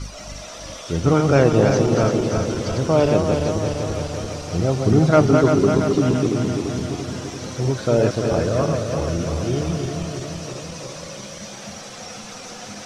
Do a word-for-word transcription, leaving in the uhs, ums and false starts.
왜 그럴까에 대한 생각을 해봐야 된다. 그냥 보는 사람들도 그렇지. 한국 사회에서 과연